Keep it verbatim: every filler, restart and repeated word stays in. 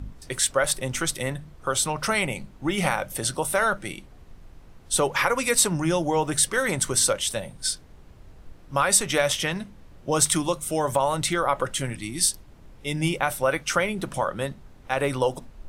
expressed interest in personal training, rehab, physical therapy. So how do we get some real-world experience with such things? My suggestion was to look for volunteer opportunities in the athletic training department at a local